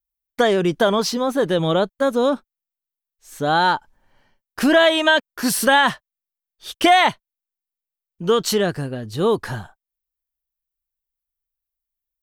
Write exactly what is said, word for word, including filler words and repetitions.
ったより楽しませてもらったぞ。さあ、クライマックスだ。引け！どちらかがジョーカー。